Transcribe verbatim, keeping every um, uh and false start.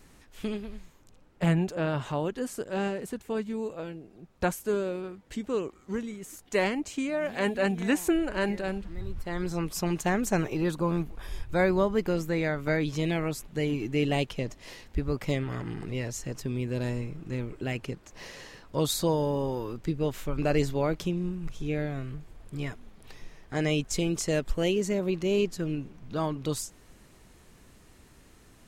And uh, how it is uh, is it for you? Uh, does the people really stand here and, and yeah. listen and, yeah. and many times um, sometimes and it is going very well because they are very generous. They they like it. People came um yeah said to me that I they like it. Also people from that is working here and yeah, and I change the place every day to no those.